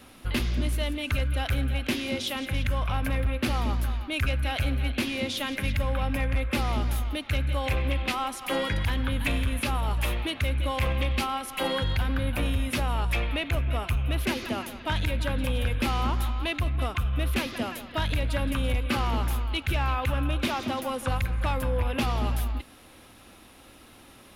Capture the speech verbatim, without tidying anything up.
Me say me get a invitation to go America. Me get a invitation to go America. Me take out me passport and me visa. Me take out me passport and me visa. Me book a, me flight a, pa air Jamaica. Me book a, me flight a, pa air Jamaica. The car when me charter was a Corolla.